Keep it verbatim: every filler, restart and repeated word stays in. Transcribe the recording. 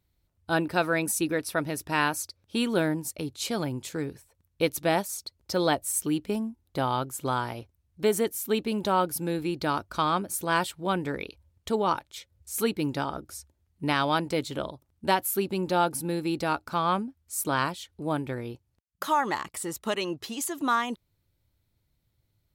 Uncovering secrets from his past, he learns a chilling truth. It's best to let sleeping dogs lie. Visit sleepingdogsmovie.com slash Wondery to watch Sleeping Dogs, now on digital. That's sleepingdogsmovie.com slash Wondery. CarMax is putting peace of mind